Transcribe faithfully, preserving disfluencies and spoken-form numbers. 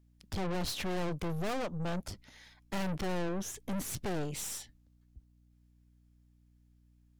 terrestrial development and those in space.